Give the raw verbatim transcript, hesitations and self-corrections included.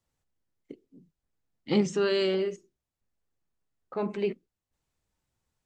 Eso es complicado.